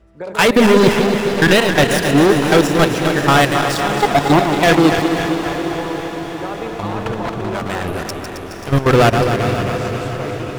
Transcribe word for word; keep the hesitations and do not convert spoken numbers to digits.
I believe at school, I was like junior high and high school. I believe. I'm allowed to.